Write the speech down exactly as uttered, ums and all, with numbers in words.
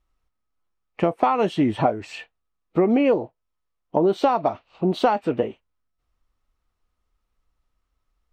to a Pharisee's house for a meal on the Sabbath on Saturday.